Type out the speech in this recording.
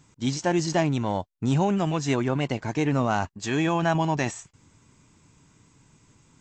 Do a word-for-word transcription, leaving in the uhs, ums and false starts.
デジタル時代にも日本の文字を読めて書けるのは重要なものです。